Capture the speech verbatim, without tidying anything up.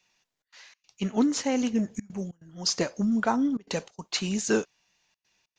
In unzähligen Übungen muss der Umgang mit der Prothese